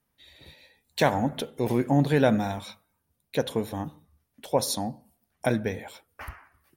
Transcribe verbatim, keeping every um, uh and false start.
quarante rue André Lamare, quatre-vingts, trois cents, Albert